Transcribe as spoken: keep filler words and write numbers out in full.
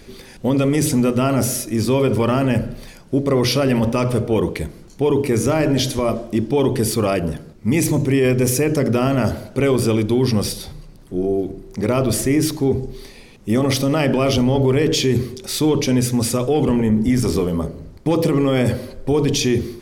onda mislim da danas iz ove dvorane upravo šaljemo takve poruke. Poruke zajedništva i poruke suradnje. Mi smo prije desetak dana preuzeli dužnost u gradu Sisku i ono što najblaže mogu reći, suočeni smo sa ogromnim izazovima. Potrebno je podići